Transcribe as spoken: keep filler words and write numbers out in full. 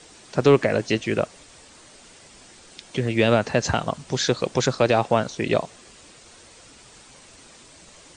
它都是改了结局的，就是原版太惨了，不适合不是合家欢，所以要。